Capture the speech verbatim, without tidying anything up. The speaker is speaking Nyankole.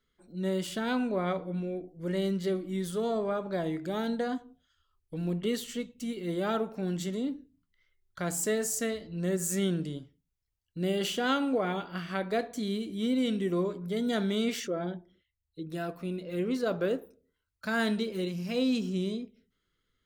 Neshangwa omu burengye izooba bwa Uganda omu disitulikiti eya Rukungiri, Kasese n'ezindi. Neshangwa ahagati y'eirindiro ry'enyamaishwa erya Queen Elizabeth kandi eri haihi